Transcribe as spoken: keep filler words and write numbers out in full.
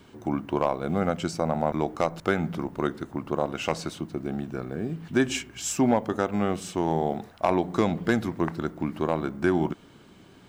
culturale. Noi în acest an am alocat pentru proiecte culturale șase sute de mii de lei. Deci suma pe care noi o să o alocăm pentru proiectele culturale de ur